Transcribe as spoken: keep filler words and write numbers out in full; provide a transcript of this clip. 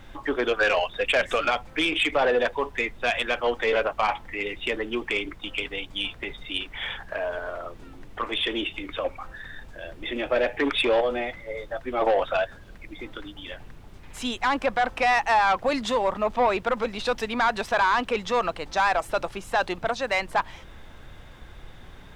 più che doverose. Certo, la principale delle accortezza è la cautela da parte sia degli utenti che degli stessi eh, professionisti, insomma. Eh, bisogna fare attenzione, è la prima cosa che mi sento di dire. Sì, anche perché eh, quel giorno, poi proprio il diciotto di maggio, sarà anche il giorno che già era stato fissato in precedenza